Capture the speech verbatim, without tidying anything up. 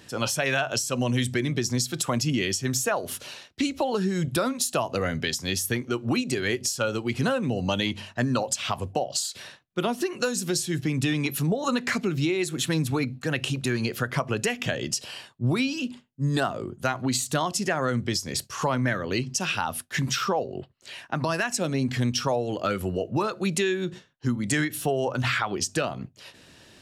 And I say that as someone who's been in business for twenty years himself. People who don't start their own business think that we do it so that we can earn more money and not have a boss. But I think those of us who've been doing it for more than a couple of years, which means we're going to keep doing it for a couple of decades, we know that we started our own business primarily to have control. And by that I mean control over what work we do, who we do it for, and how it's done.